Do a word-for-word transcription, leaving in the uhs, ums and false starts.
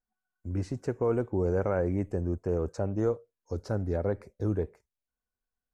Bizitzeko leku ederra egiten dute Otxandio otxandiarrek eurek.